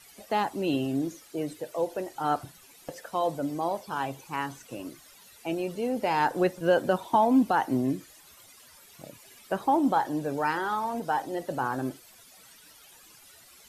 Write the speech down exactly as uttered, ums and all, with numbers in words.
What that means is to open up what's called the multitasking. And you do that with the, the home button. Okay. The home button, the round button at the bottom,